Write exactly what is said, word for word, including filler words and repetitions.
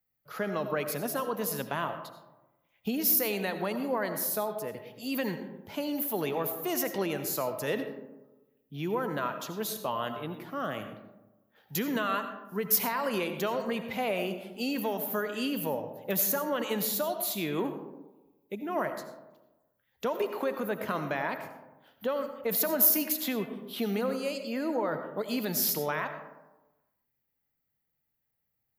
criminal breaks in. That's not what this is about. He's saying that when you are insulted, even painfully or physically insulted, you are not to respond in kind. Do not retaliate. Don't repay evil for evil. If someone insults you, ignore it. Don't be quick with a comeback. Don't, if someone seeks to humiliate you or, or even slap,